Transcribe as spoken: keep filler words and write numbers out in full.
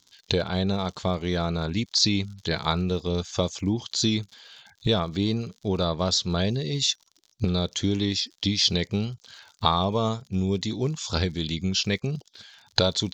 Der eine Aquarianer liebt sie, der andere verflucht sie. Ja, wen oder was meine ich? Natürlich die Schnecken, aber nur die unfreiwilligen Schnecken. Dazu